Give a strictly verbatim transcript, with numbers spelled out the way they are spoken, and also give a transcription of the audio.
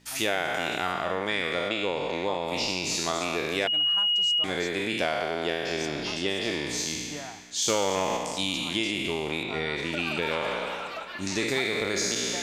Fiat Romeo d'Amigo di uomo vicinissima di eredità gli Angelusi sono gli editori di Libero. Il decreto